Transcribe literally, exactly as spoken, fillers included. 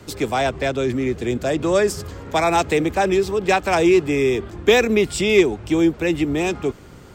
que vai até dois mil e trinta e dois, o Paraná tem mecanismo de atrair, de permitir que o empreendimento